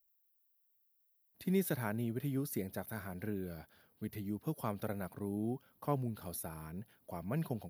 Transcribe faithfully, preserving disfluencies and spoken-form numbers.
ที่นี่สถานีวิทยุเสียงจากทหารเรือวิทยุเพื่อความตระหนักรู้ข้อมูลข่าวสารความมั่นคงของ